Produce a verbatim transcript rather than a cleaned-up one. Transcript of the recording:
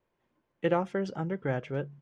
It offers undergraduate